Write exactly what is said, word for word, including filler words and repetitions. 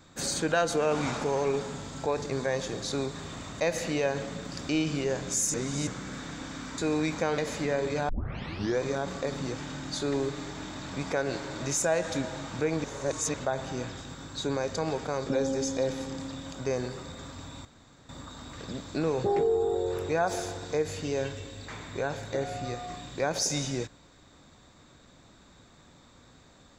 So that's what we call chord inversion. So F here, A here, C. So we can F here, we have we have F here. So we can decide to bring the F back here. So my thumb will come press this F, then no, we have F here, we have F here, we have C here.